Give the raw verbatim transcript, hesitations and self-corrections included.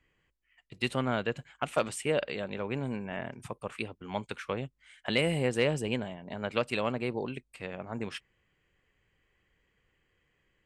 اديته انا داتا عارفه، بس هي يعني لو جينا ن- نفكر فيها بالمنطق شويه، هنلاقيها هي زيها زينا. يعني انا دلوقتي لو انا جاي بقول لك آه، انا عندي مشكله